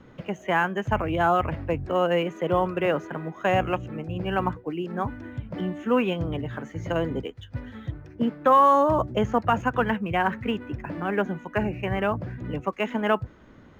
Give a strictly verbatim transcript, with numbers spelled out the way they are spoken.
que se han desarrollado respecto de ser hombre o ser mujer, lo femenino y lo masculino, influyen en el ejercicio del derecho. Y todo eso pasa con las miradas críticas, ¿no? Los enfoques de género, el enfoque de género